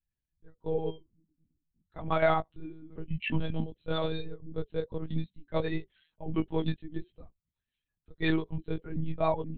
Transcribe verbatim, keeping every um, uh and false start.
jako kamarád rodičů nejenom otce, ale vůbec se jako rodiny stýkali a on byl v pohodě cyklista. Taky dokonce první závodní